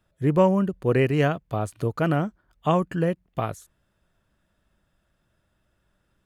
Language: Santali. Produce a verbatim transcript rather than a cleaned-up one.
ᱨᱤᱵᱟᱣᱩᱱᱰ ᱯᱚᱨᱮ ᱨᱮᱭᱟᱜ ᱯᱟᱥ ᱫᱚ ᱠᱟᱱᱟ ᱟᱣᱩᱴᱞᱮᱴ ᱯᱟᱥ ᱾